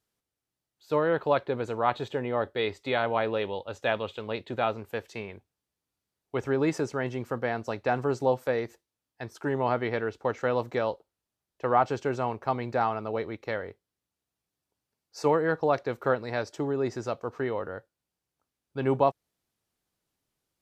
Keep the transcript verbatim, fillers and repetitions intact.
Sawyer Collective is a Rochester, New York-based D I Y label established in late two thousand fifteen, with releases ranging from bands like Denver's Low Faith and Screamo heavy hitters Portrayal of Guilt to Rochester's own Coming Down and The Weight We Carry. Sawyer Collective currently has two releases up for pre-order. The new Buff